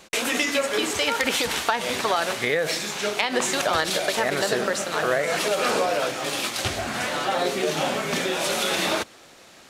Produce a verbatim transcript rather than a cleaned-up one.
He's staying pretty good with five people on him. He is. And the suit on. It's like having another suit. person on. Right.